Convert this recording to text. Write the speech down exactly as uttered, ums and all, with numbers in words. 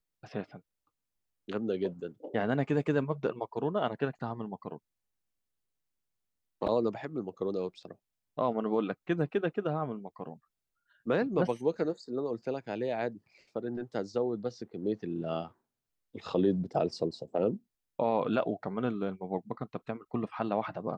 اساسا. جامده جدا. يعني انا كده كده مبدأ المكرونه، انا كده كده هعمل مكرونه. اه انا بحب المكرونه قوي بصراحه. اه، ما انا بقول لك كده كده كده هعمل مكرونه. ما هي بس المبكبكه نفس اللي انا قلت لك عليه عادي، الفرق ان انت هتزود بس كميه ال- الخليط بتاع الصلصه، فاهم؟ اه لا، وكمان ال- المبكبكه انت بتعمل كله في حله واحده بقى.